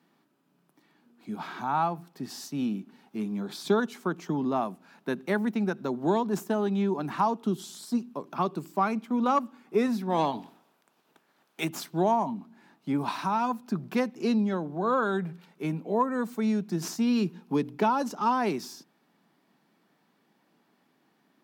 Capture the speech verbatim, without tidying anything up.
You have to see in your search for true love that everything that the world is telling you on how to see, how to find true love is wrong. It's wrong. You have to get in your word in order for you to see with God's eyes